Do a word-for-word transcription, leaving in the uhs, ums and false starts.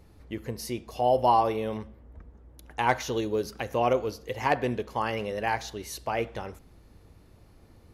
You can see call volume actually was, I thought it was, it had been declining, and it actually spiked on